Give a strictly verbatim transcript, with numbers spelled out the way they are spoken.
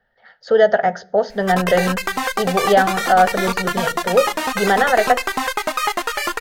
sudah terekspos dengan brand ibu yang uh, sebelum-sebelumnya itu, di mana mereka